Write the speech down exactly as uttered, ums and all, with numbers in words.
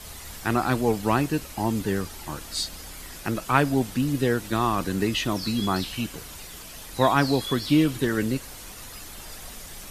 and I will write it on their hearts. And I will be their God, and they shall be my people. For I will forgive their iniquity